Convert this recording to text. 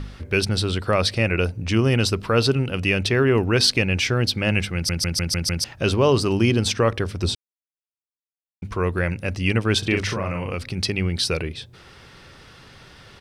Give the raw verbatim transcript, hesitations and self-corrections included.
businesses across Canada, Julian is the president of the Ontario Risk and Insurance Management, as well as the lead instructor for the program at the University of Toronto of Continuing Studies.